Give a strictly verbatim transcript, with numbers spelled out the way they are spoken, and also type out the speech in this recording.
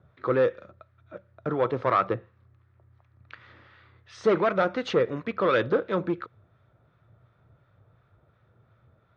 con le ruote forate. Se guardate c'è un piccolo led e un piccolo